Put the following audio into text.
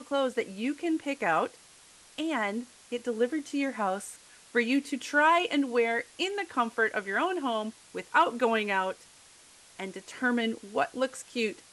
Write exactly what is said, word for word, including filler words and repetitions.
clothes that you can pick out and get delivered to your house for you to try and wear in the comfort of your own home without going out, and determine what looks cute